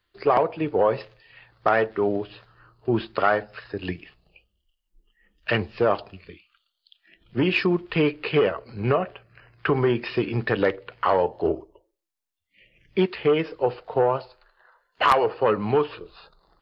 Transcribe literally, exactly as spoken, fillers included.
loudly voiced by those who strive the least. And certainly, we should take care not to make the intellect our goal. It has, of course, powerful muscles